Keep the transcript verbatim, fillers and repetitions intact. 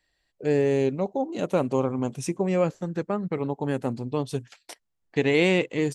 Eh, no comía tanto realmente, sí comía bastante pan, pero no comía tanto. Entonces, creé